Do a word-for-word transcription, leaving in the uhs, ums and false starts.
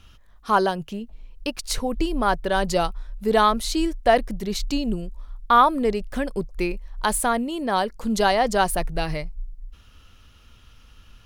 ਹਾਲਾਂਕਿ, ਇੱਕ ਛੋਟੀ ਮਾਤਰਾ ਜਾਂ ਵਿਰਾਮਸ਼ੀਲ ਤਰਕ ਦ੍ਰਿਸ਼ਟੀ ਨੂੰ ਆਮ ਨਿਰੀਖਣ ਉੱਤੇ ਆਸਾਨੀ ਨਾਲ ਖੁੰਝਾਇਆ ਜਾ ਸਕਦਾ ਹੈ।